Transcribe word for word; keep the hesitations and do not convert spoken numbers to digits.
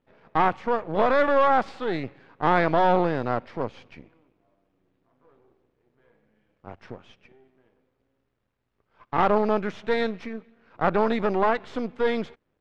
I tr- whatever I see, I am all in. I trust you. I trust you. I don't understand you. I don't even like some things.